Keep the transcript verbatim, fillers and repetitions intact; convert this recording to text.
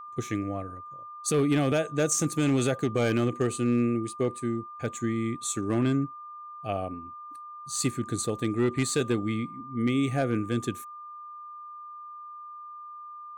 pushing water uphill. So, you know, that, that sentiment was echoed by another person we spoke to, Petri Suronen, um, Seafood Consulting Group. He said that we may have invented